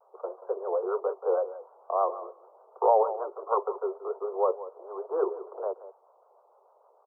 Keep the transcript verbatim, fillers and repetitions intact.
insinuator, but uh, um, for all intents and purposes, this is what you would do. Connect